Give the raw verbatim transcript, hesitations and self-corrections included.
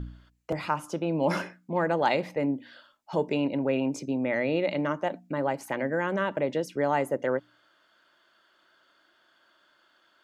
there has to be more, more to life than hoping and waiting to be married. And not that my life centered around that, but I just realized that there was